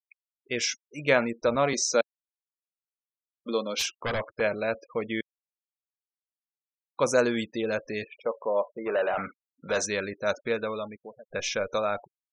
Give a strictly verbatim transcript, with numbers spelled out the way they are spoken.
És igen, itt a Narissa karakter lett, hogy ő az előítélet és csak a félelem vezérli. Tehát például, amikor hetessel találkozik,